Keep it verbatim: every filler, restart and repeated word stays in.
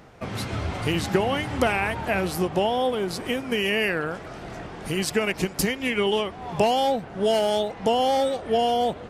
He's going back as the ball is in the air. He's going to continue to look. Ball, wall, ball, wall.